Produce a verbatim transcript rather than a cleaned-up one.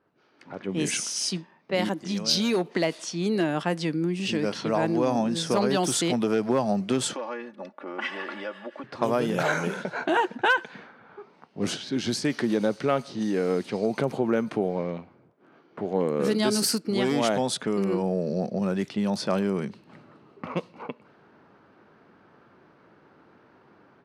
Radio Muge. Et super D J ouais. au platine, Radio Muge. Il va qui falloir va boire en une soirée ambiancer. Tout ce qu'on devait boire en deux soirées. Donc il euh, y, y a beaucoup de travail. Moi, je, je sais qu'il y en a plein qui euh, qui n'auront aucun problème pour euh, pour euh, venir des... nous soutenir. Oui, ouais. je pense que mmh. on, on a des clients sérieux. Oui.